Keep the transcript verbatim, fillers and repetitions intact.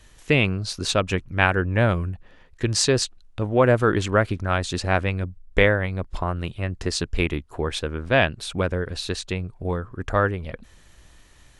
Things, the subject matter known, consist of whatever is recognized as having a bearing upon the anticipated course of events, whether assisting or retarding it.